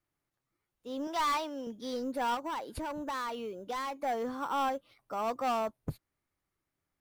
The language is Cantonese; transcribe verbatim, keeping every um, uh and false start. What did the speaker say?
點解唔見左葵涌大園街對開嗰個